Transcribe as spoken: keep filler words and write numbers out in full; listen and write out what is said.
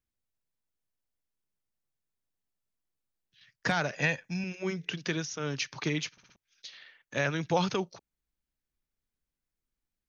Cara, é muito interessante, porque aí, tipo, é, não importa o